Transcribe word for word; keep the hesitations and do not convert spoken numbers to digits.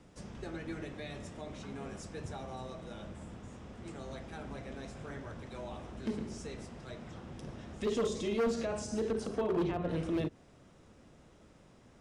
I'm going to do an advanced function, you know, and it spits out all of the, you know, like kind of like a nice framework to go off of, just to save some type. Visual Studio's got snippet support. We haven't implemented